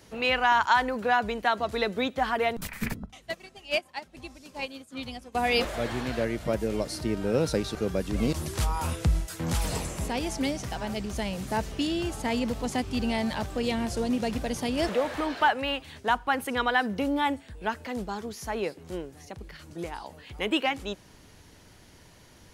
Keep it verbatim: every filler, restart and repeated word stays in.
Mira, anu grah bintang popular berita harian. Tapi the thing is, I pergi beli kain ini sendiri dengan Subah Harif. Baju ni daripada Lot Steeler. Saya suka baju ni. Saya sebenarnya tak pandai desain, tapi saya berpuas hati dengan apa yang Haswani bagi pada saya. dua puluh empat Mei, lapan tiga puluh malam dengan rakan baru saya. Hmm, siapakah beliau? Nantikan di